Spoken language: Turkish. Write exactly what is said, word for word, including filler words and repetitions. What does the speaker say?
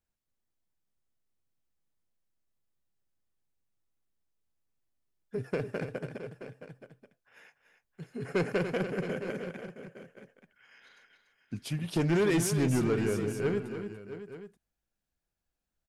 Çünkü kendileri esinleniyorlar yani. Evet, evet, evet, evet.